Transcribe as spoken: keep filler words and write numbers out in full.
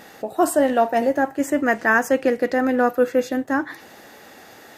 बहुत सारे लॉ, पहले तो आपके सिर्फ मद्रास और कलकत्ता में लॉ प्रोफेशन था,